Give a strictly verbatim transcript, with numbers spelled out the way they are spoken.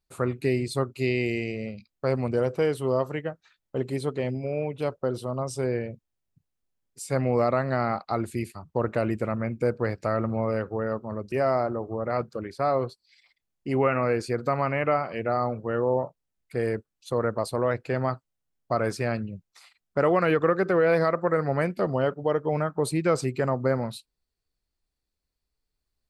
fue el que hizo que, pues el Mundial este de Sudáfrica, fue el que hizo que muchas personas se, se mudaran a- al FIFA, porque literalmente pues estaba el modo de juego con los días, los jugadores actualizados, y bueno, de cierta manera era un juego que sobrepasó los esquemas para ese año. Pero bueno, yo creo que te voy a dejar por el momento, me voy a ocupar con una cosita, así que nos vemos.